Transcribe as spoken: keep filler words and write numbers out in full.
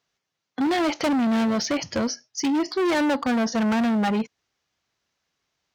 Una vez terminados estos, siguió estudiando con los hermanos maristas.